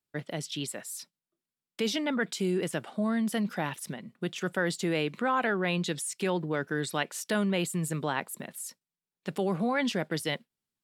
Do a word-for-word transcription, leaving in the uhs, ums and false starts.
earth as Jesus. Vision number two is of horns and craftsmen, which refers to a broader range of skilled workers like stonemasons and blacksmiths. The four horns represent